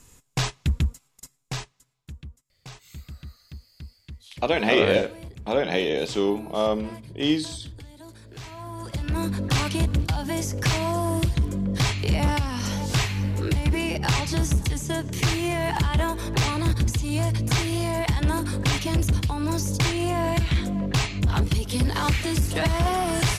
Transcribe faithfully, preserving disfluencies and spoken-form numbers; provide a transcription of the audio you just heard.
I don't hate it. I don't hate it at all. Um, he's. In the pocket of his coat. Yeah, maybe I'll just disappear. I don't wanna see a tear, and the weekend's almost here. I'm picking out this dress.